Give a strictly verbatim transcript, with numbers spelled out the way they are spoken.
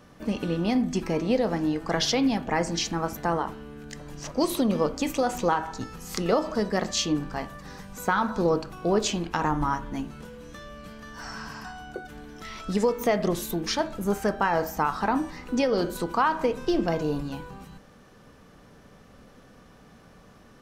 Элемент декорирования и украшения праздничного стола. Вкус у него кисло-сладкий, с легкой горчинкой. Сам плод очень ароматный. Его цедру сушат, засыпают сахаром, делают цукаты и варенье.